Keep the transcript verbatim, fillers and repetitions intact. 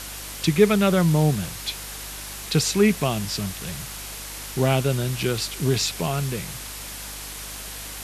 to give another moment, to sleep on something, rather than just responding.